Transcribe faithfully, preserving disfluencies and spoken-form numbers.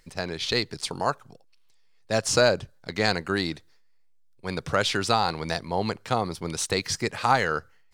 antenna's shape. It's remarkable. That said, again, agreed, when the pressure's on, when that moment comes, when the stakes get higher,